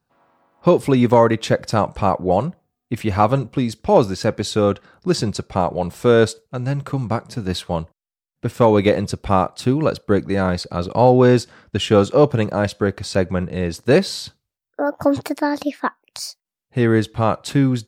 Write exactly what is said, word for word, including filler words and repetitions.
Hopefully you've already checked out part one. If you haven't, please pause this episode, listen to part one first, and then come back to this one. Before we get into part two, let's break the ice as always. The show's opening icebreaker segment is this. Welcome to Daddy Facts. Here is part two's